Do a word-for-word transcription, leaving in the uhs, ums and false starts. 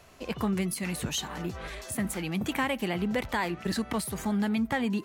e convenzioni sociali, senza dimenticare che la libertà è il presupposto fondamentale di